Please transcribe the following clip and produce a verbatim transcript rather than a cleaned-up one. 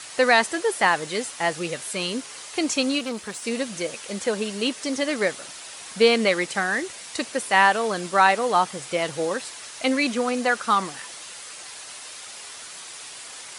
The rest of the savages, as we have seen, continued in pursuit of Dick until he leaped into the river. Then they returned, took the saddle and bridle off his dead horse, and rejoined their comrades.